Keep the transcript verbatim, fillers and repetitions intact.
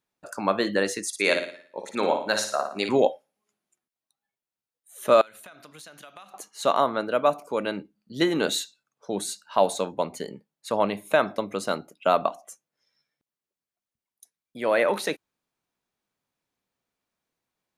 att komma vidare i sitt spel och nå nästa nivå. För femton procent rabatt så använd rabattkoden Linus hos House of Bontin, så har ni femton procent rabatt. Jag är också